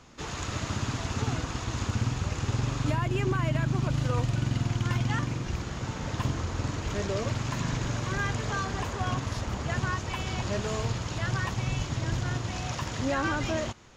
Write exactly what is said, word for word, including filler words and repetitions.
यार ये मायरा को पकड़ो। मायरा हेलो, यहाँ पे पाओ रखो, यहाँ पे हेलो, यहाँ पे यहाँ पे यहाँ पे